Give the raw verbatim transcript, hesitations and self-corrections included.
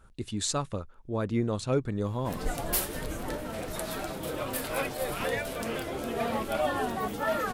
If you suffer, why do you not open your heart?